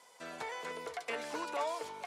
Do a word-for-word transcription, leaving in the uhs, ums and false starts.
El puto